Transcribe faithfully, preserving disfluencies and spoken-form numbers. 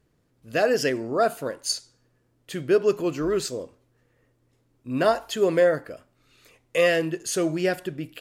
That is a reference to biblical Jerusalem, not to America. And so we have to be